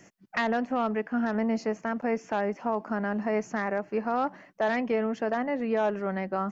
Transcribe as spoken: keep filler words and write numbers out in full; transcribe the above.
الان تو آمریکا همه نشستن پای سایت ها و کانال های صرافی ها دارن گرون شدن ریال رو نگاه